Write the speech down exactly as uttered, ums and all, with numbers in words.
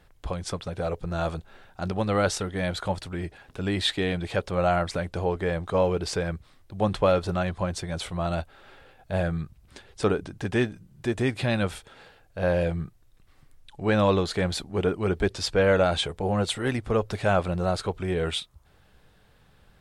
points, something like that, up in Navan, and they won the rest of their games comfortably. The Laois game, they kept them at arm's length the whole game. Galway the same. The one twelve to nine points against Fermanagh. Um, so they, they did they did kind of um, win all those games with a, with a bit to spare last year. But when it's really put up to Cavan in the last couple of years,